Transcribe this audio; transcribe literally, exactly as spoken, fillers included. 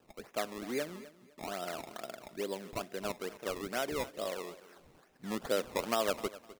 está muy bien, uh, lleva un campeonato extraordinario, ha estado muchas jornadas